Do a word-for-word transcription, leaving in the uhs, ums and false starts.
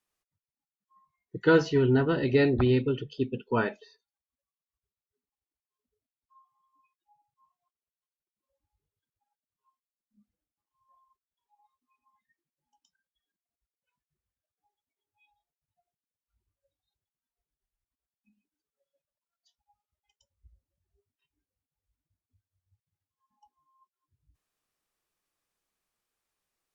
Because you'll never again be able to keep it quiet.